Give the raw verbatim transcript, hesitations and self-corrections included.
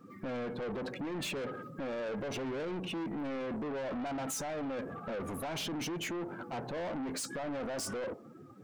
to dotknięcie Bożej ręki było namacalne w waszym życiu, a to niech skłania was do